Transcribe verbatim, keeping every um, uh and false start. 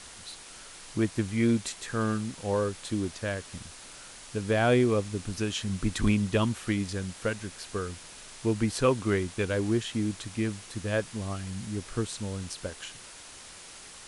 with the view to turn or to attacking. The value of the position between Dumfries and Fredericksburg will be so great that I wish you to give to that line your personal inspection.